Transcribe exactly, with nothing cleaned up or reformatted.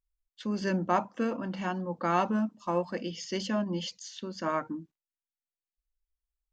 Zu Simbabwe und Herrn Mugabe brauche ich sicher nichts zu sagen.